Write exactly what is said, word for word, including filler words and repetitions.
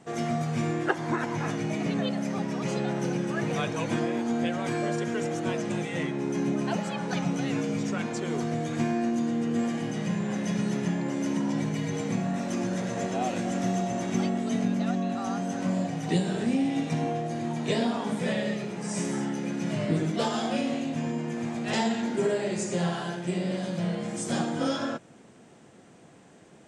I don't know. K-Rock first to Christmas nineteen ninety-eight. How would she play blue? It's track two. Got it. Like blue, that would be awesome. Billy, your face with longing and grace God given.